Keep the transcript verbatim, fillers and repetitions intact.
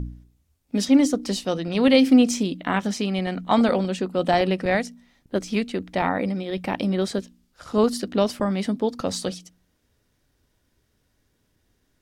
Misschien is dat dus wel de nieuwe definitie, aangezien in een ander onderzoek wel duidelijk werd dat YouTube daar in Amerika inmiddels het grootste platform is om podcasts tot je te